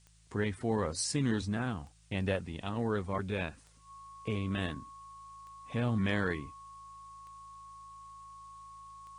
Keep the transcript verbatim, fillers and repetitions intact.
Pray for us sinners now, and at the hour of our death. Amen. Hail Mary,